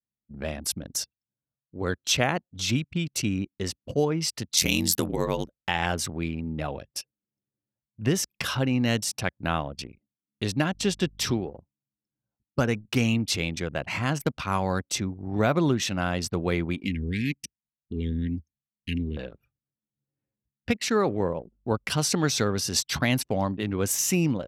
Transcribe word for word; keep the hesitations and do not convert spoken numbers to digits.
advancements, where ChatGPT is poised to change the world as we know it. This cutting-edge technology is not just a tool, but a game changer that has the power to revolutionize the way we interact, learn, and live. Picture a world where customer service is transformed into a seamless,